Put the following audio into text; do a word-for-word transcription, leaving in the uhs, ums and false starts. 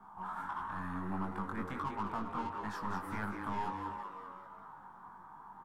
eh, un momento crítico, por tanto es un acierto